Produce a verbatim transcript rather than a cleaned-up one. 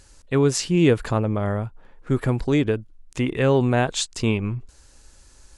It was he of Connemara who completed the ill-matched team.